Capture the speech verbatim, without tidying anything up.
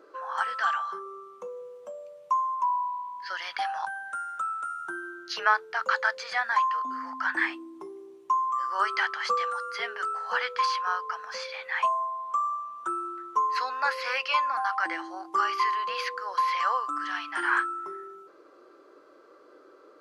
あるだろう。それでも決まった形じゃないと動かない。動いたとしても全部壊れてしまうかもしれない。そんな制限の中で崩壊するリスクを背負うくらいなら